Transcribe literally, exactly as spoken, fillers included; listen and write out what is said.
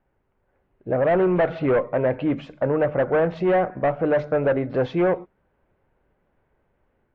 La gran inversió en equips en una freqüència va fer l'estandardització